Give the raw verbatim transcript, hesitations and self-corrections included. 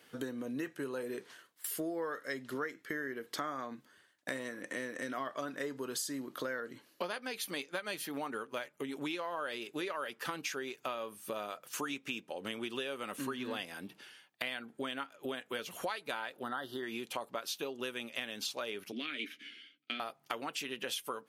been manipulated for a great period of time and, and, and are unable to see with clarity. Well, that makes me that makes me wonder. Like we are a we are a country of uh, free people. I mean, we live in a free mm-hmm. land. And when I, when as a white guy, when I hear you talk about still living an enslaved life, uh, I want you to just for